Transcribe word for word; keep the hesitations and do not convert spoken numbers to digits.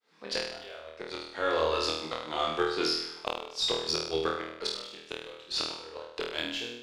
Which yeah, like there's a parallelism going on versus uh, stories that will bring up, especially if they go to some other like dimension.